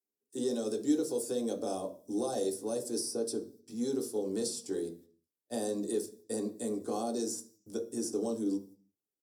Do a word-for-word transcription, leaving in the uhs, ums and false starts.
you know, the beautiful thing about life, life is such a beautiful mystery. And if and and God is the is the one who